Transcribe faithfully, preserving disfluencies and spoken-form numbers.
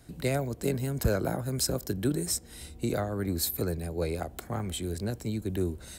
down within him to allow himself to do this, he already was feeling that way. I promise you, there's nothing you could do